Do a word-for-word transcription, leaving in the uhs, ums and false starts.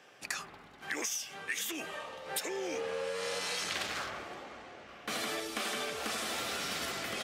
いいか、よし行くぞ。と